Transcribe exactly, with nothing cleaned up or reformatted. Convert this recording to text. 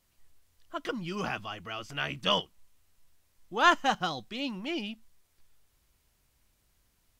How come you have eyebrows and I don't? Well, being me.